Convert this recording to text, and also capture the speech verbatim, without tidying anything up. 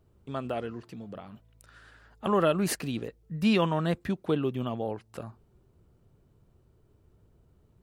di mandare l'ultimo brano. Allora lui scrive: Dio non è più quello di una volta.